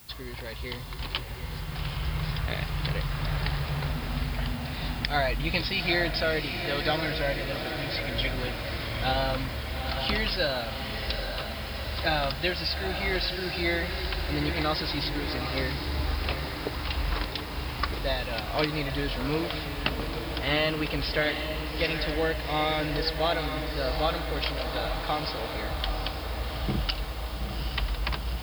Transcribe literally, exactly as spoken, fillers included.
Screws right here. Alright, got it. Alright, you can see here it's already, the odometer's already a little bit loose, you can jiggle it. Um, here's a, uh, there's a screw here, a screw here, and then you can also see screws in here that uh, all you need to do is remove. And we can start getting to work on this bottom, the bottom portion of the console here.